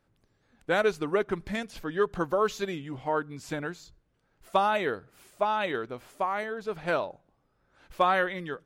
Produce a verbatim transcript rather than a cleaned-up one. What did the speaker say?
That is the recompense for your perversity, you hardened sinners. Fire, fire, the fires of hell. Fire in your